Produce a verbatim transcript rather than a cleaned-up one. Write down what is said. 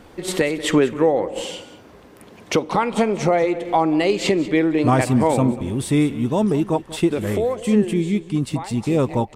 States withdraws to concentrate on nation building at home. 賴斯密森表示，如果美國撤離，專注於建設自己嘅國